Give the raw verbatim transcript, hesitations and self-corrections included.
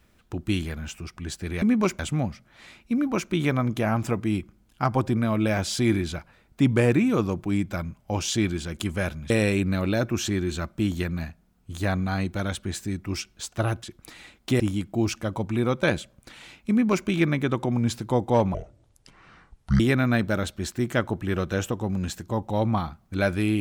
που πήγαινε στους πληστηριασμούς, μήπως πιασμούς, ή μήπως πήγαιναν και άνθρωποι από τη νεολαία ΣΥΡΙΖΑ την περίοδο που ήταν ο ΣΥΡΙΖΑ κυβέρνηση. Ε, η νεολαία του ΣΥΡΙΖΑ πήγαινε για να υπερασπιστεί τους στράτσι και υγικούς κακοπληρωτές, ή μήπως πήγαινε και το Κομμουνιστικό Κόμμα? Πήγαινε να υπερασπιστεί κακοπληρωτές το Κομμουνιστικό Κόμμα, δηλαδή